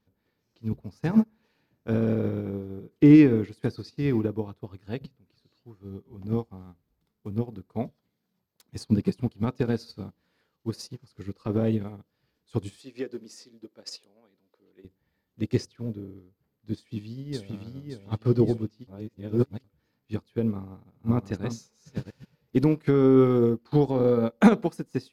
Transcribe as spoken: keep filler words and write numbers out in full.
qui nous concerne. Euh, et euh, je suis associé au laboratoire grec, donc, qui se trouve euh, au, nord, euh, au nord de Caen. Et ce sont des questions qui m'intéressent euh, aussi, parce que je travaille euh, sur du suivi à domicile de patients, et donc euh, les, les questions de, de suivi, suivi euh, un peu de robotique et euh, virtuelle m'intéressent. Et donc, euh, pour, euh, pour cette session,